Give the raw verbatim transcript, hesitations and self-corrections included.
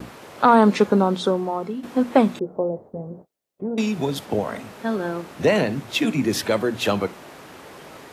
I am Chicken So Maudie, and thank you for listening. Judy was boring. Hello. Then Judy discovered Chumba.